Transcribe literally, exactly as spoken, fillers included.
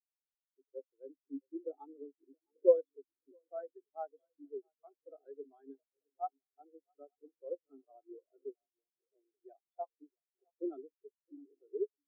mit Referenzen unter anderem in Süddeutsche, die Zeit, Tagesspiegel, Frankfurter Allgemeine, Handelsblatt und Deutschlandradio. Also ähm, ja, schaffend, journalistisch viel unterwegs.